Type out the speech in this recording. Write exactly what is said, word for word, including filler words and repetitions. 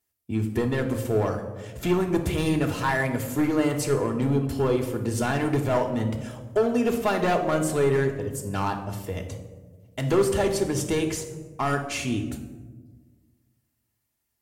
You've been there before, feeling the pain of hiring a freelancer or new employee for designer development only to find out months later that it's not a fit. And those types of mistakes aren't cheap.